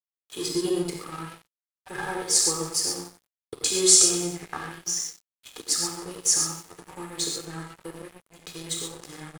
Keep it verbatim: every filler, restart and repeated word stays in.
She is beginning to cry. Her heart is swelled so, the tears stand in her eyes. She gives one great sob, the corners of her mouth quiver, and tears roll down.